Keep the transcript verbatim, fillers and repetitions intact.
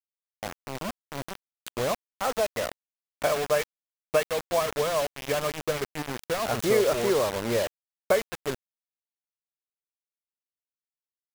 Well, how's that go? Uh, well, they, they go quite well. I know you've done a few yourself. A few, so a few of them, yeah. Basically,